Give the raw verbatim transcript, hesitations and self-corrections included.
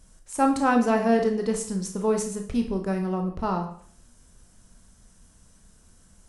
Sometimes I heard in the distance the voices of people going along a path.